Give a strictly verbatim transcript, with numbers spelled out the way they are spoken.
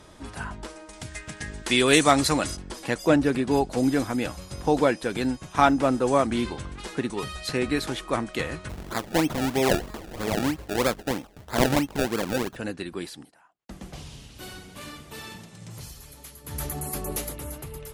비오에이 방송은 객관적이고 공정하며 포괄적인 한반도와 미국 그리고 세계 소식과 함께 각종 정보와 교양, 오락 등 다양한 프로그램을 전해드리고 있습니다.